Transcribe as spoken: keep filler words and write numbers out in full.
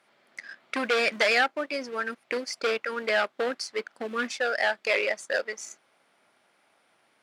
Today, the airport is one of two state-owned airports with commercial air carrier service.